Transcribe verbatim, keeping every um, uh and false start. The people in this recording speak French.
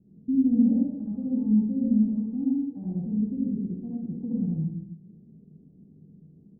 Simonet accorde en effet une importance à la qualité des spectacles programmés.